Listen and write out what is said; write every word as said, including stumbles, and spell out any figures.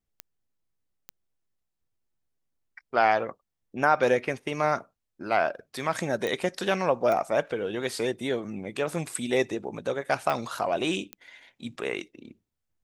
Claro. Nada, pero es que encima, la... tú imagínate, es que esto ya no lo puedes hacer, pero yo qué sé, tío, me quiero hacer un filete, pues me tengo que cazar un jabalí y, pues,